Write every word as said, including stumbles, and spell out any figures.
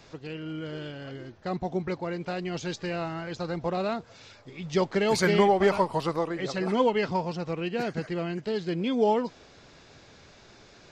Porque el eh, campo cumple cuarenta años este, esta temporada y yo creo es que... Es el nuevo para, viejo José Zorrilla. Es ¿verdad? El nuevo viejo José Zorrilla, efectivamente, es de New World.